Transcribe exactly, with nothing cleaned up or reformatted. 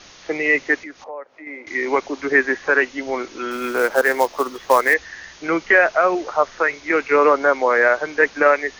سنیەکەتی پارتی وەکو دوهێزی سەرەکی بوون هەرێما کوردستانê نوکە ئەو هەفسەنگیە جارا نەمایە هەندێک لە